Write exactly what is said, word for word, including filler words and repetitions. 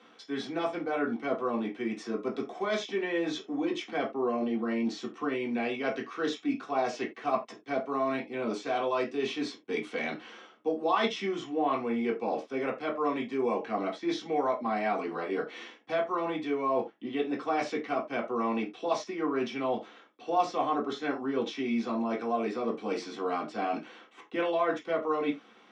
There's nothing better than pepperoni pizza, but the question is, which pepperoni reigns supreme? Now, you got the crispy, classic cupped pepperoni, you know, the satellite dishes. Big fan. But why choose one when you get both? They got a pepperoni duo coming up. See, this is more up my alley right here. Pepperoni duo, you're getting the classic cup pepperoni, plus the original, plus one hundred percent real cheese, unlike a lot of these other places around town. Get a large pepperoni.